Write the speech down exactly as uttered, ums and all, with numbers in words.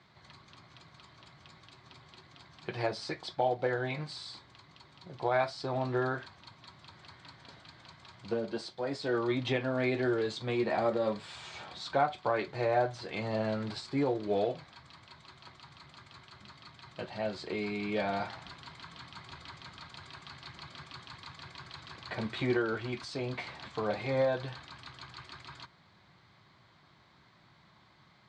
It has six ball bearings, a glass cylinder. The displacer regenerator is made out of Scotch-Brite pads and steel wool. It has a uh, computer heatsink for a head.